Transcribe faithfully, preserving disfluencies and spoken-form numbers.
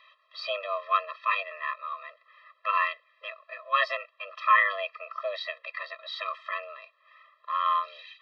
seemed to have won the fight in that moment, but it, it wasn't entirely conclusive because it was so friendly. Um,